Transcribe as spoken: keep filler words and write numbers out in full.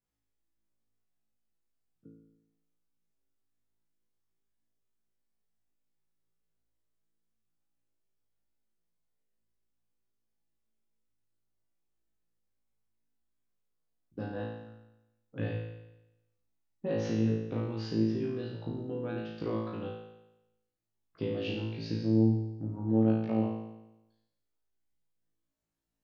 né? É, é, seria para vocês seria o mesmo como uma moeda de troca, né? Porque imaginam que vocês vão, vão morar para lá.